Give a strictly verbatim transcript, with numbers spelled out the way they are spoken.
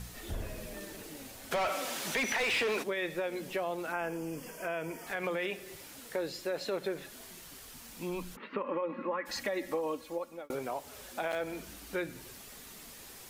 But be patient with um, John and um, Emily, because they're sort of sort of like skateboards. What? No, they're not. Um, the